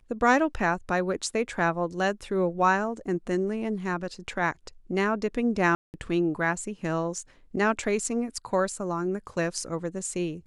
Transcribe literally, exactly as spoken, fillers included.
The bridle path by which they traveled led through a wild and thinly inhabited tract, now dipping down between grassy hills, now tracing its course along the cliffs over the sea.